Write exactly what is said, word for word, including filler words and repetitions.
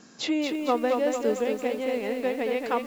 Trip from Vegas to Grand Canyon and Grand Canyon come